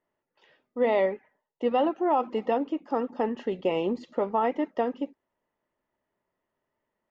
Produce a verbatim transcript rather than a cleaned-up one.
Rare, developer of the Donkey Kong Country games, provided Donkey